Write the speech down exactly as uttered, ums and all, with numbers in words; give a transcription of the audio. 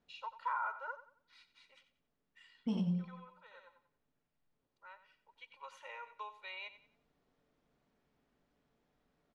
chocada com o que eu ando Sim. vendo, né? O que que você andou vendo?